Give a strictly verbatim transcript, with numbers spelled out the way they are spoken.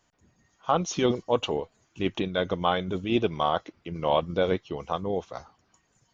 Hans-Jürgen Otto lebte in der Gemeinde Wedemark im Norden der Region Hannover.